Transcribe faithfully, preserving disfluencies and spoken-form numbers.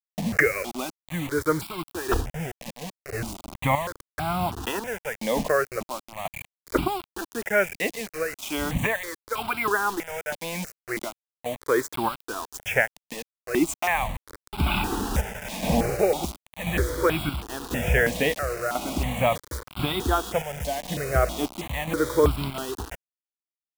Go. Let's do this. I'm so excited. It's dark out, and there's like no cars in the parking lot. So just because it is late, sure, there is nobody around me. You know what that means? We got the whole place to ourselves. Check this place out. Oh, and this place is empty, Sheriff. They are wrapping things up. They got someone vacuuming up. It's the end of the closing night.